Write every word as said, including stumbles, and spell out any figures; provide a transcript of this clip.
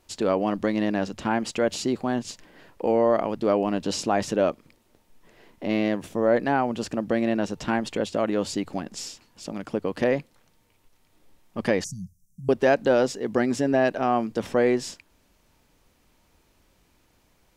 Do I want to bring it in as a time stretch sequence, or do I want to just slice it up? And for right now, I'm just going to bring it in as a time stretched audio sequence. So I'm going to click OK. Okay, so what that does, it brings in that um, the phrase